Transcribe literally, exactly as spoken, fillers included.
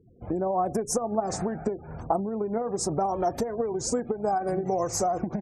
You know, I did something last week that I'm really nervous about, and I can't really sleep at night anymore, son.